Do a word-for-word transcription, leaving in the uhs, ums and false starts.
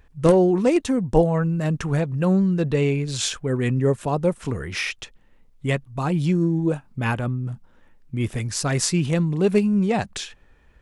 though later born than to have known the days wherein your father flourished, yet by you, madam, methinks I see him living yet.